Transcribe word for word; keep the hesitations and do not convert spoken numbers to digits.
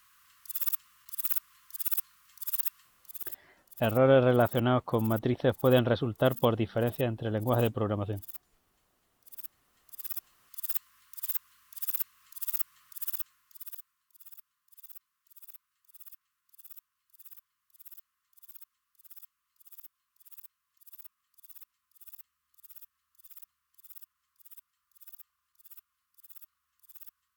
Errores relacionados con matrices pueden resultar por diferencias entre lenguajes de programación.